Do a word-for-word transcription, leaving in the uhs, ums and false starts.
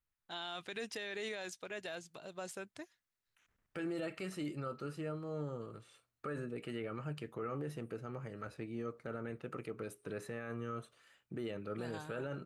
Ah, pero chévere, ibas por allá es ba- bastante. Pues mira que sí, nosotros íbamos, pues desde que llegamos aquí a Colombia, sí empezamos a ir más seguido, claramente, porque pues trece años viviendo en Venezuela,